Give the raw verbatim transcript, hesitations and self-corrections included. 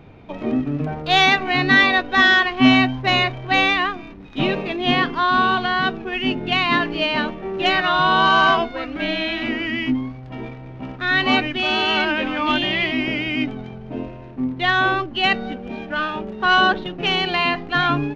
Every night about a half past twelve, you can hear all the pretty gals yell, get off with me. Honey, bend your knee. Don't get too strong, 'cause you can't last long.